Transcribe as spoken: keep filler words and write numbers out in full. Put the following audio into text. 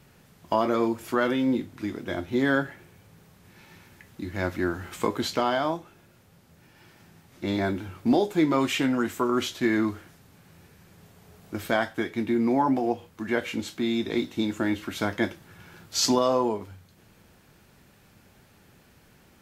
auto threading, you leave it down here. You have your focus dial. And multi-motion refers to the fact that it can do normal projection speed, eighteen frames per second, slow of